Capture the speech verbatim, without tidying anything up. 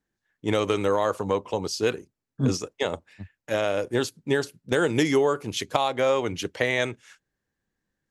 you know, than there are from Oklahoma City. Because, you know, uh, there's, there's, they're in New York and Chicago and Japan.